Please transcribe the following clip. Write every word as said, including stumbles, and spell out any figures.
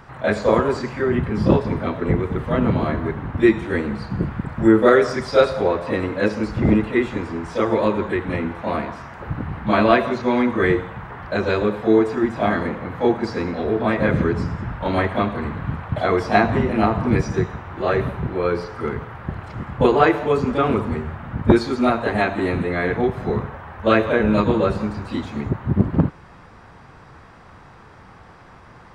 I started a security consulting company with a friend of mine with big dreams. We were very successful obtaining Essence Communications and several other big-name clients. My life was going great as I looked forward to retirement and focusing all my efforts on my company. I was happy and optimistic. Life was good. But life wasn't done with me. This was not the happy ending I had hoped for. Life had another lesson to teach me.